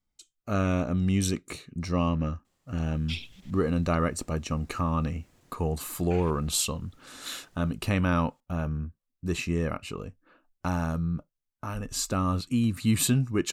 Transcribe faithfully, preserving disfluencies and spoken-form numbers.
uh, a music drama um, written and directed by John Carney called Flora and Son. Um, it came out um, this year, actually. Um, and it stars Eve Hewson, which